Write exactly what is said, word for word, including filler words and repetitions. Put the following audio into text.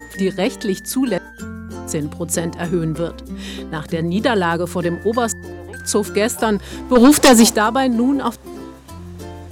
die rechtlich zulässig zehn Prozent erhöhen wird. Nach der Niederlage vor dem obersten Gerichtshof gestern beruft er sich dabei nun auf